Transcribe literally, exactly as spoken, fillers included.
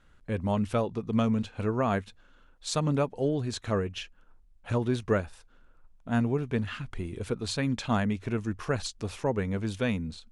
Edmond felt that the moment had arrived, summoned up all his courage, held his breath, and would have been happy if at the same time he could have repressed the throbbing of his veins.